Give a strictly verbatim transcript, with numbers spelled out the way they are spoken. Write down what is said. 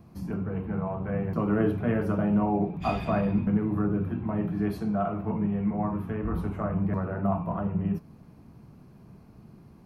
Still breaking it all day. So there is players that I know I'll try and manoeuvre the, my position that'll put me in more of a favour, so try and get where they're not behind me.